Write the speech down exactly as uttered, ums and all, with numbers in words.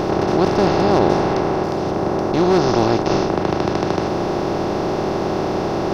What the hell? It was like